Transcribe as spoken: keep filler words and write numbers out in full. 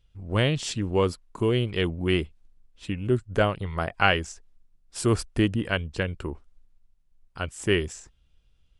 When she was going away, she looked down in my eyes, so steady and gentle, and says,